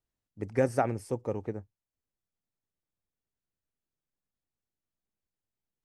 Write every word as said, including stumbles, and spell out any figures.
بتجزع من السكر وكده.